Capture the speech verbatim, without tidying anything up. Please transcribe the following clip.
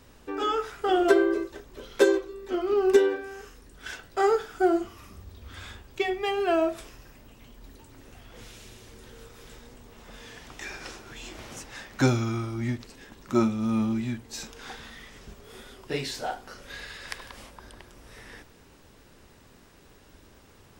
Uh-huh. Uh-huh. Give me love. Go Utes, go Utes. They suck.